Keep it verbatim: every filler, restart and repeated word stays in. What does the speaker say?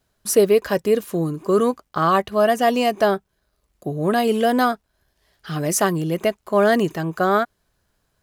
सेवेखातीर फोन करूंक आठ वरां जालीं आतां, कोण आयिल्लो ना. हांवें सांगिल्लें तें कळ्ळां न्ही तांकां?